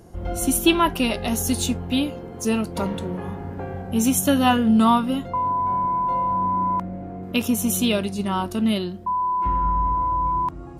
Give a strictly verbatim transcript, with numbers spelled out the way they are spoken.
Si stima che S C P zero ottantuno esista dal nove e che si sia originato nel